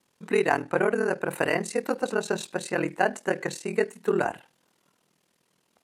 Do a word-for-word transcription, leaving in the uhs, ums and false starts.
Supliran per ordre de preferència totes les especialitats de què siga titular.